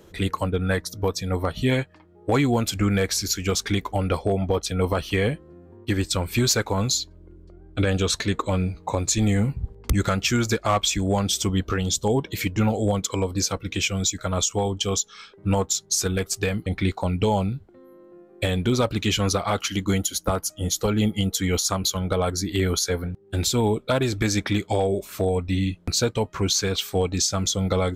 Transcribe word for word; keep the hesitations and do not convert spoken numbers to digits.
click on the next button over here. What you want to do next is to just click on the home button over here, give it some few seconds, and then just click on continue. You can choose the apps you want to be pre-installed. If you do not want all of these applications, you can as well just not select them and click on done. And those applications are actually going to start installing into your Samsung Galaxy A O seven. And so that is basically all for the setup process for the Samsung Galaxy